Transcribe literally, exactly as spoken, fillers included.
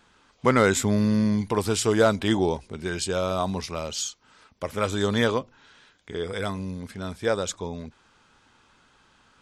Bueno, es un proceso ya antiguo, pues ya, vamos, las parcelas de Dioniego, que eran financiadas con